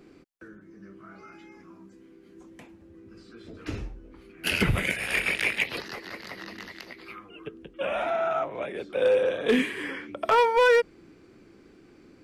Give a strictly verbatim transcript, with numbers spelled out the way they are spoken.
in their biological home. The system can oh my god. Oh my god.